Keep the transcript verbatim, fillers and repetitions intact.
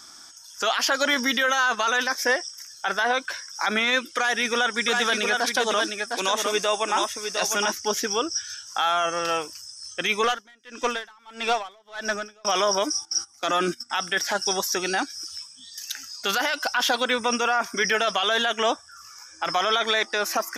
তো আশা করি ভিডিওটা ভালোই লাগছে। আর যাই হোক আমি প্রায় রেগুলার ভিডিও দিবার নিকে চেষ্টা করব, কোনো অসুবিধা হবে না, অসুবিধা as soon as possible। আর রেগুলার মেইনটেইন করলে এটা আমার নিকে ভালো হবে, আর নিকে ভালো হবে, কারণ আপডেট থাকবে বস্তু কিনা। তো যাই হোক আশা করি বন্ধুরা ভিডিওটা ভালোই লাগলো, আর ভালো লাগলে একটা সাবস্ক্রাইব